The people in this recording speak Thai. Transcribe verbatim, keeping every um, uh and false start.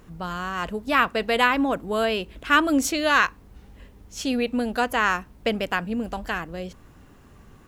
บ้าทุกอย่างเป็นไปได้หมดเว้ยถ้ามึงเชื่อชีวิตมึงก็จะเป็นไปตามที่มึงต้องการเว้ย